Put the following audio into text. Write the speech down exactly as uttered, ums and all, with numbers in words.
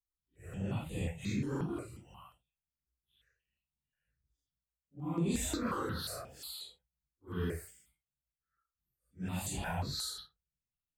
We surround ourselves with nothing else